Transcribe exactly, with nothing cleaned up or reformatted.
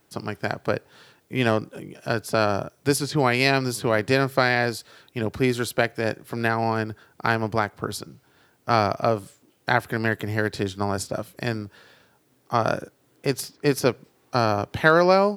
something like that. But, you know, it's uh, this is who I am. This is who I identify as. You know, please respect that from now on, I'm a black person uh, of African-American heritage and all that stuff. And uh, it's it's a uh, parallel